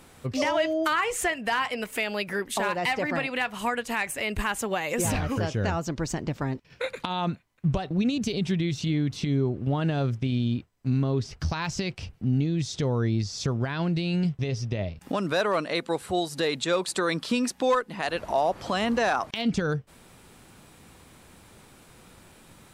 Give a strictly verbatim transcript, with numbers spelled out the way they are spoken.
Oops. Now, if I sent that in the family group chat, oh, everybody different. would have heart attacks and pass away. Yeah, so. that's a sure. thousand percent different. Um, but we need to introduce you to one of the most classic news stories surrounding this day. One veteran April Fool's Day jokester in Kingsport had it all planned out. Enter